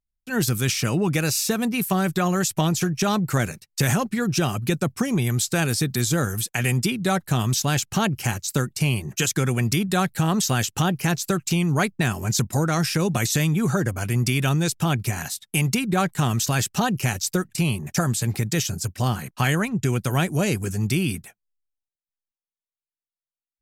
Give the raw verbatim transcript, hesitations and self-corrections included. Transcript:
Listeners of this show will get a seventy-five dollars sponsored job credit to help your job get the premium status it deserves at Indeed.com slash Podcats thirteen. Just go to Indeed.com slash Podcats thirteen right now and support our show by saying you heard about Indeed on this podcast. Indeed.com slash Podcats thirteen. Terms and conditions apply. Hiring? Do it the right way with Indeed.